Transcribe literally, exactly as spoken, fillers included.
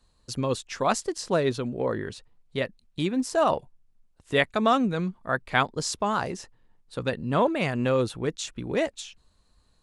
his most trusted slaves and warriors. Yet even so, thick among them are countless spies, so that no man knows which be which.